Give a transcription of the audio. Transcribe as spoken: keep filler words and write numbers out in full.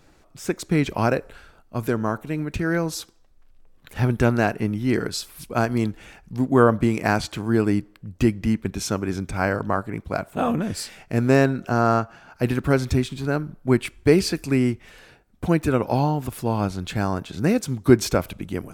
six-page audit of their marketing materials. Haven't done that in years. I mean, where I'm being asked to really dig deep into somebody's entire marketing platform. Oh, nice. And then uh, I did a presentation to them, which basically pointed out all the flaws and challenges. And they had some good stuff to begin with.